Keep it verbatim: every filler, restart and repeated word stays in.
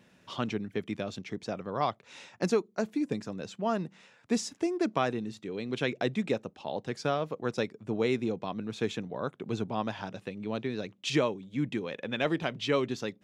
one hundred fifty thousand troops out of Iraq. And so a few things on this. One, this thing that Biden is doing, which I, I do get the politics of, where it's like the way the Obama administration worked was Obama had a thing you want to do. He's like, Joe, you do it. And then every time Joe just like